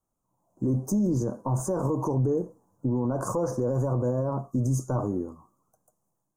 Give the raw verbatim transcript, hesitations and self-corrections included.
Les tiges en fer recourbé, où l'on accroche les réverbères, y disparurent.